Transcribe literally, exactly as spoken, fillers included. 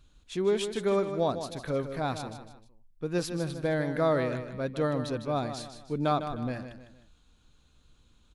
She wished to go at once to Cove Castle, but this Miss Berengaria, by Durham's advice, would not permit.